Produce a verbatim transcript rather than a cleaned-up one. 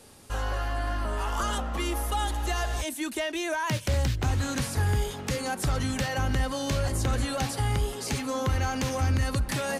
I'll be fucked up if you can't be right, yeah. I do the same thing I told you that I never would. I told you I changed, even when I knew I never could.